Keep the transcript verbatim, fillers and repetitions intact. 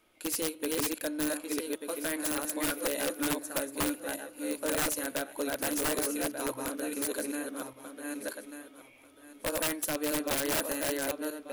किसी एक पे क्लिक करना है, किसी एक पे क्लिक करना है, आपको यहाँ पे ऐप लॉक करके और यहाँ पे आपको क्लिक करना है और फ्रेंड्स आप यहाँ पे आ जाते हैं यहाँ पे